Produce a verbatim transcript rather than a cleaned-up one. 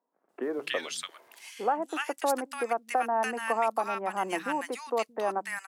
Kiitos samoin. Lähetystä toimittivat tänään Mikko Haapanen ja Hanna Juutis, tuottajana